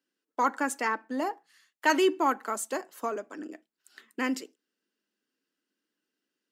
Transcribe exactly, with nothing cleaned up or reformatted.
Podcast ஆப்பில் கதை பாட்காஸ்ட்டை ஃபாலோ பண்ணுங்கள். நன்றி.